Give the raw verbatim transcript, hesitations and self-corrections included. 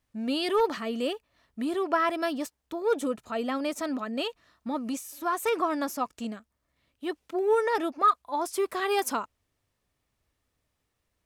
मेरो भाइले मेरो बारेमा यस्तो झुट फैलाउनेछन् भन्ने म विश्वासै गर्न सक्तिनँ। यो पूर्ण रूपमा अस्वीकार्य छ।